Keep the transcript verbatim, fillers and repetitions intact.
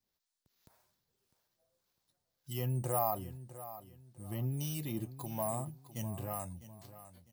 என்றாள். வெந்நீர் இருக்குமா என்றான்.